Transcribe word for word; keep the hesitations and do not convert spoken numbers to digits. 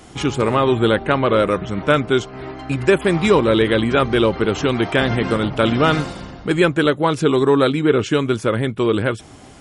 armados de la Cámara de Representantes y defendió la legalidad de la operación de canje con el Talibán, mediante la cual se logró la liberación del sargento del ejército